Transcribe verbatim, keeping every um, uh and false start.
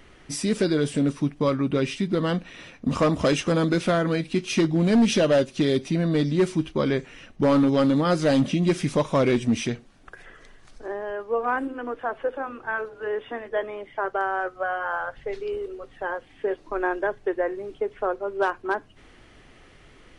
سی فدراسیون فوتبال رو داشتید به من میخوام خواهش کنم بفرمایید که چگونه میشود که تیم ملی فوتبال بانوان ما از رنکینگ فیفا خارج میشه؟ واقعا متاسفم از شنیدن این خبر و خیلی متأثر کننده است، به دلیل اینکه سالها زحمت